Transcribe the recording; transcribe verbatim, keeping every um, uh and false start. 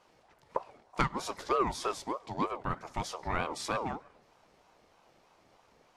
That was a clear assessment delivered by Professor Graham Samuel.